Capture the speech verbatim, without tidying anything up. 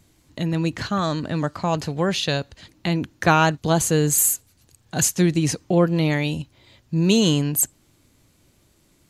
And then we come and we're called to worship, and God blesses us through these ordinary means.